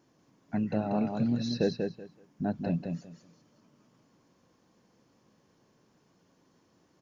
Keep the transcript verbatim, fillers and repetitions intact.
And the alchemist said, "Nothing."